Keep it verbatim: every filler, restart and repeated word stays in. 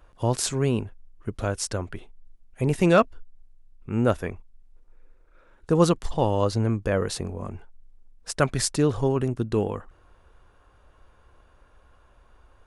"All serene," replied Stumpy. "Anything up?" "Nothing." There was a pause, an embarrassing one. Stumpy still holding the door.